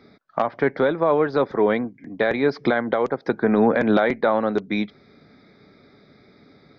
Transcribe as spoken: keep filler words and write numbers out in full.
After twelve hours of rowing, Darius climbed out of the canoe and lied down on the beach.